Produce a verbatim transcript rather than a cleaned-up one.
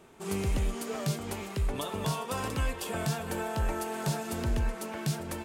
من باور نکردم